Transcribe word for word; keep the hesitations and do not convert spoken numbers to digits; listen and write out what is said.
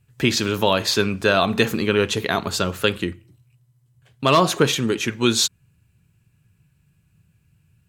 piece of advice, and uh, I'm definitely going to go check it out myself. Thank you. My last question, Richard, was